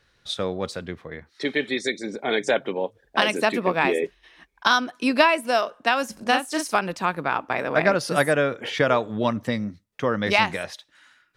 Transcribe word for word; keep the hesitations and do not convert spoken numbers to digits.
So what's that do for you? two fifty-six is unacceptable. Unacceptable, guys. Um, you guys, though, that was that's, that's just fun to talk about. By the way, I gotta just... I gotta shout out one thing to our amazing yes. guest.